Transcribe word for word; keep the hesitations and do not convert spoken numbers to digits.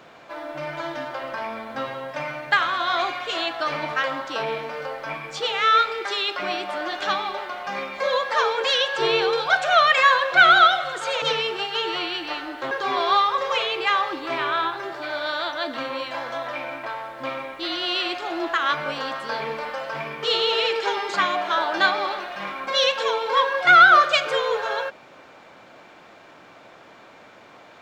刀劈狗汉奸，枪击刽子头，虎口里救出了忠心，夺回了羊和牛，一通打鬼子，一通烧炮楼，一通刀剑